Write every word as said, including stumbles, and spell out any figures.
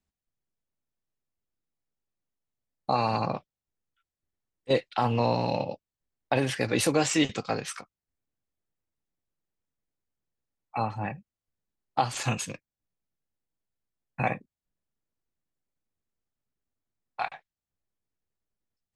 ああ、え、あのーあれですか、やっぱ忙しいとかですか？あ、はい。あ、そうなんですね。はい。はい。